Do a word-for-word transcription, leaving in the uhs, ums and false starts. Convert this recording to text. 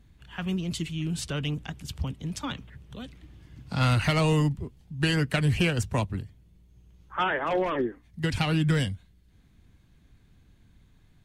having the interview starting at this point in time. Go ahead. Uh, hello, Bill. Can you hear us properly? Hi, how are you? Good. How are you doing?